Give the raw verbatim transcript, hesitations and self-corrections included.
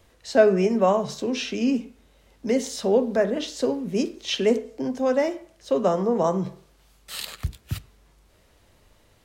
Sauin var så sky. Vi så bare så vidt sletten tå dei, sådan og vann.